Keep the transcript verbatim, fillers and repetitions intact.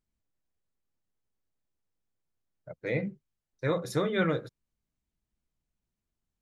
Café. Según, según yo, lo-